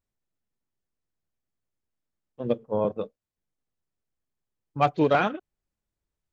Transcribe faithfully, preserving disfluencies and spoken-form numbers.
Sono d'accordo. Ma Turano?